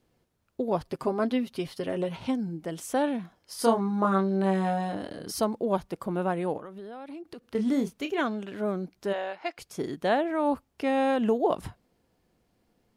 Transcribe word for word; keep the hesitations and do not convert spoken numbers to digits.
återkommande utgifter eller händelser som man eh, som återkommer varje år. Och vi har hängt upp det lite grann runt eh, högtider och eh, lov.